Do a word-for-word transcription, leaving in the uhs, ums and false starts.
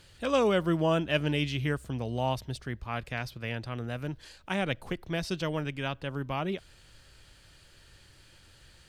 Hello, everyone. Evan Agee here from the Lost Mystery Podcast with Anton and Evan. I had a quick message I wanted to get out to everybody.